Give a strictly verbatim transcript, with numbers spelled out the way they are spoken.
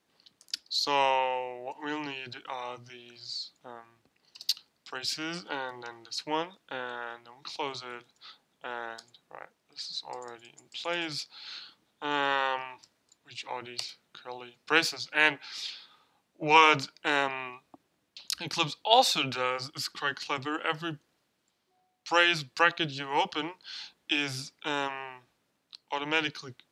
So we'll need uh, these um, braces and then this one, and then we'll close it, and right, this is already in place, um, which are these curly braces. And what um, Eclipse also does is quite clever. Every brace bracket you open is um, automatically